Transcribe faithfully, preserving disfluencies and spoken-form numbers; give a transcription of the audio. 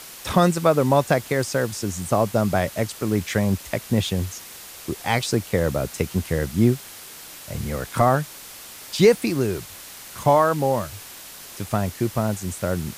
tons of other multi-care services. It's all done by expertly trained technicians who actually care about taking care of you and your car. Jiffy Lube, car more. To find coupons and start an